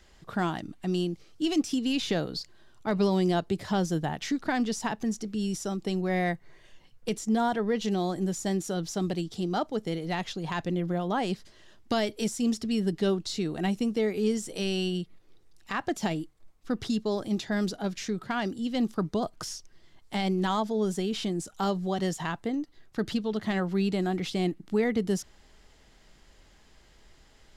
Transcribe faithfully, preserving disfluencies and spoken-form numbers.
crime. I mean, even T V shows are blowing up because of that. True crime just happens to be something where it's not original in the sense of somebody came up with it. It actually happened in real life, but it seems to be the go-to. And I think there is a appetite for people in terms of true crime, even for books and novelizations of what has happened, for people to kind of read and understand, where did this